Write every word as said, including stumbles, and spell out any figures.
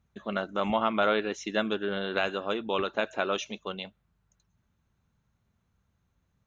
میکند و ما هم برای رسیدن به رده‌های بالاتر تلاش میکنیم.